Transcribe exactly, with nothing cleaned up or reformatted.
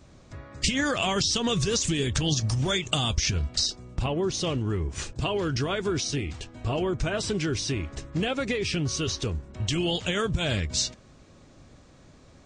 Here are some of this vehicle's great options: power sunroof, power driver's seat, power passenger seat, navigation system, dual airbags,